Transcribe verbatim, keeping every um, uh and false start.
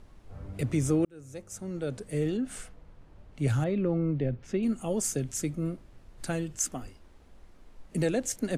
Episode sechshundertelf Die Heilung der zehn Aussätzigen Teil zwei. In der letzten Episode